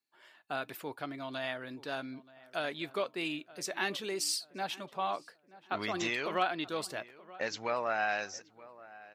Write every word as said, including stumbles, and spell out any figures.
uh, before coming on air, and um, uh, you've got the is it Angeles National Park? We on do your, right on your doorstep, as well as